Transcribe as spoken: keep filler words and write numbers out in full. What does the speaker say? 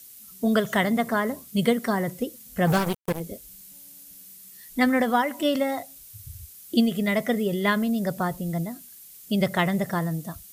உங்கள் கடந்த கால நிகழ்காலத்தை பிரபாவிக்கிறது. நம்மளோட வாழ்க்கையில் இன்றைக்கி நடக்கிறது எல்லாமே நீங்கள் பார்த்தீங்கன்னா இந்த கடந்த காலம்தான்.